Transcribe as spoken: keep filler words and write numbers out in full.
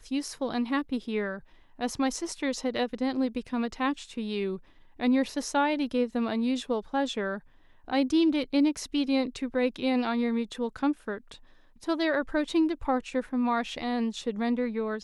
useful and happy here, as my sisters had evidently become attached to you, and your society gave them unusual pleasure, I deemed it inexpedient to break in on your mutual comfort, till their approaching departure from Marsh End should render yours